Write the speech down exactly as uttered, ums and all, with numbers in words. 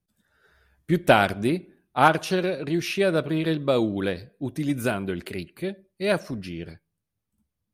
Più tardi, Archer riuscì ad aprire il baule utilizzando il crick e a fuggire.